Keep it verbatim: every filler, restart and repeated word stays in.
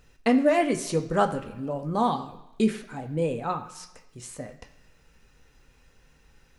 "And where is your brother-in-law now, if I may ask?" he said.